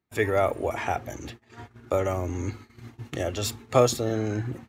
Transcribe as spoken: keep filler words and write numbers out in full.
figure out what happened. But um yeah, just posting